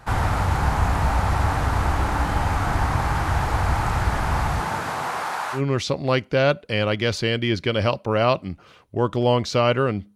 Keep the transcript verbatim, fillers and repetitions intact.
Or something like that, and I guess Andy is going to help her out and work alongside her and